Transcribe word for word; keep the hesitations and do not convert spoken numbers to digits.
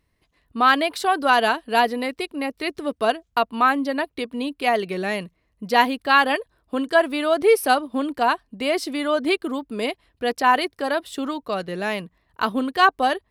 मानेकशॉ द्वारा राजनैतिक नेतृत्व पर अपमानजनक टिप्पणी कयल गेलनि, जाहि कारण हुनकर विरोधीसब हुनका देश विरोधीक रूपमे प्रचारित करब शुरू कऽ देलनि आ हुनका पर